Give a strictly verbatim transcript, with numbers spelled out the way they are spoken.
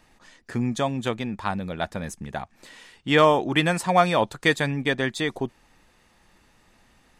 긍정적인 반응을 나타냈습니다. 이어 우리는 상황이 어떻게 전개될지 곧